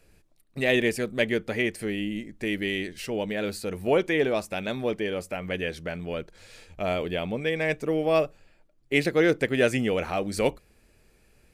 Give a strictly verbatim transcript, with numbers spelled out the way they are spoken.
Ugye egyrészt megjött a hétfői tévé show, ami először volt élő, aztán nem volt élő, aztán vegyesben volt uh, ugye a Monday Night Raw-val, és akkor jöttek ugye az In Your House-ok,